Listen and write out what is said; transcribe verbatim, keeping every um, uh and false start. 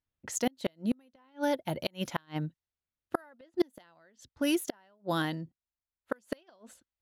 Extension, you may dial it at any time. For our business hours, please dial one. For sales,